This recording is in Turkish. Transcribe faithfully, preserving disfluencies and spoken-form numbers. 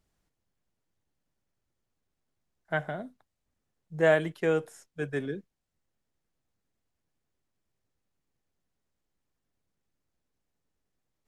Aha. Değerli kağıt bedeli.